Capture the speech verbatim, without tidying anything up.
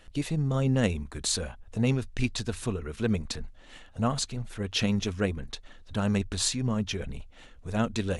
Give him my name, good sir, the name of Peter the Fuller of Lymington, and ask him for a change of raiment, that I may pursue my journey without delay.